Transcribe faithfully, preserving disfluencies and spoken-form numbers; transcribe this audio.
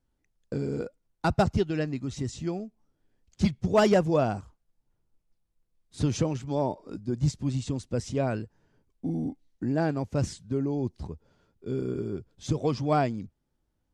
euh, à partir de la négociation, qu'il pourra y avoir ce changement de disposition spatiale où l'un en face de l'autre euh, se rejoignent